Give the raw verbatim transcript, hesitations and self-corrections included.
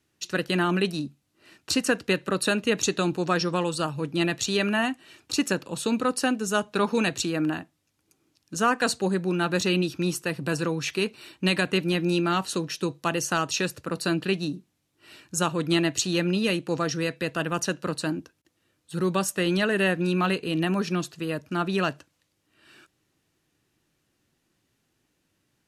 čtvrtinám lidí. třicet pět procent je přitom považovalo za hodně nepříjemné, třicet osm procent za trochu nepříjemné. Zákaz pohybu na veřejných místech bez roušky negativně vnímá v součtu padesát šest procent lidí. Za hodně nepříjemný jej považuje dvacet pět procent. Zhruba stejně lidé vnímali i nemožnost vyjet na výlet.